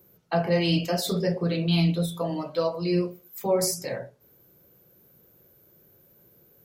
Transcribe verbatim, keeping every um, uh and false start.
Acredita sus descubrimientos como W. Forster.